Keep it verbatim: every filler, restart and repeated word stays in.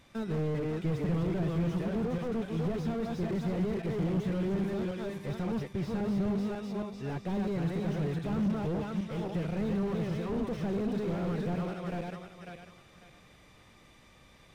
de que Extremadura es nuestro futuro, y ya sabes que desde ayer que estuvimos en Olivenza estamos pisando la calle, en este caso el campo, el terreno, esos puntos calientes que van a marcar